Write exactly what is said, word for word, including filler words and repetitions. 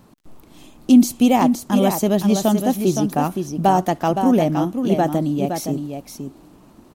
Inspirat en les seves lliçons de física, va atacar el problema i va tenir èxit.